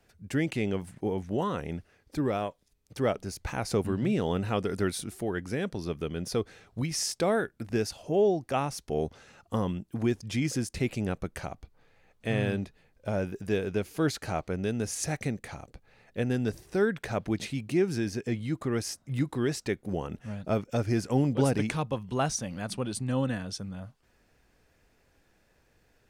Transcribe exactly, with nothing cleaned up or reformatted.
drinking of, of wine throughout throughout this Passover mm-hmm. meal, and how there, there's four examples of them. And so we start this whole gospel um, with Jesus taking up a cup, and mm. uh, the the first cup, and then the second cup, and then the third cup, which he gives is a Eucharist, Eucharistic one right. of, of his own blood. It's the cup of blessing. That's what it's known as in the...